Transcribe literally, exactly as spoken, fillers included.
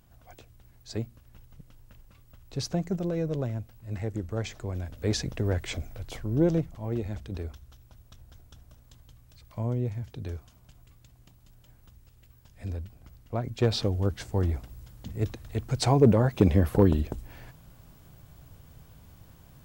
Watch. See? Just think of the lay of the land and have your brush go in that basic direction. That's really all you have to do. That's all you have to do. And the black gesso works for you. It, it puts all the dark in here for you.